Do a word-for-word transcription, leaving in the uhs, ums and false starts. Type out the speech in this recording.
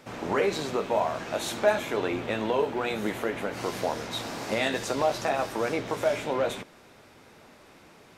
raises the bar, especially in low-grain refrigerant performance. And it's a must-have for any professional restaurant.